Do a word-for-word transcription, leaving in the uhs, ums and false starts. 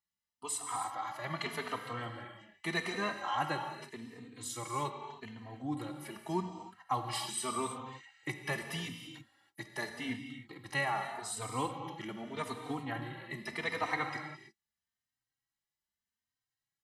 بص هف- هفهمك الفكره بطريقه ما. كده كده عدد ال- ال- الذرات اللي موجوده في الكون، او مش الذرات، الترتيب الترتيب بتاع الذرات اللي موجوده في الكون. يعني انت كده كده حاجه بتك...